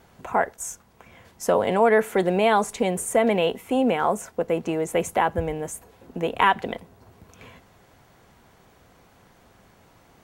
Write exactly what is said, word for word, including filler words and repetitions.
parts. So in order for the males to inseminate females, what they do is they stab them in the, the abdomen.